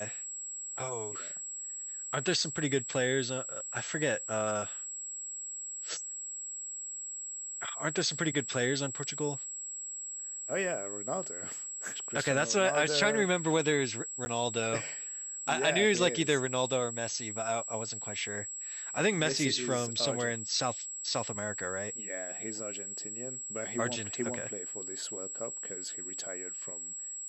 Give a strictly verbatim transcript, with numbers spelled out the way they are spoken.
Oh, yeah. Aren't there some pretty good players? Uh, I forget. Uh, aren't there some pretty good players on Portugal? Oh yeah, Ronaldo. Okay, Cristiano that's what I, I was trying to Ronaldo. remember whether it was R- Ronaldo. I, I knew Yeah, it was he like either is. Ronaldo or Messi, but I, I wasn't quite sure. I think Messi Messi's is from somewhere Argent. in South South America, right? Yeah, he's Argentinian, but he won't Argent. he won't Okay. play for this World Cup because he retired from